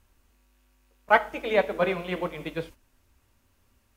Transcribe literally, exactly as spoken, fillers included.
Practically, you have to worry only about integers.